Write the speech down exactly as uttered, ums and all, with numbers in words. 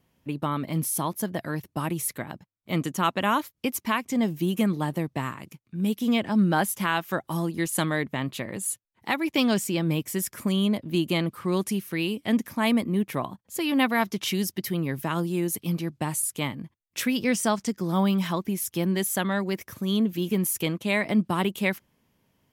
Body Balm and Salts of the Earth body scrub. And to top it off, it's packed in a vegan leather bag, making it a must-have for all your summer adventures. Everything Osea makes is clean, vegan, cruelty-free, and climate-neutral, so you never have to choose between your values and your best skin. Treat yourself to glowing, healthy skin this summer with clean, vegan skincare and body care.